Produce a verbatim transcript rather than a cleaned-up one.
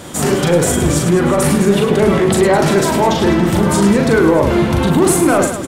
Der Test ist mir, was die sich unter dem P C R-Test vorstellen. Wie funktioniert der überhaupt? Die wussten das.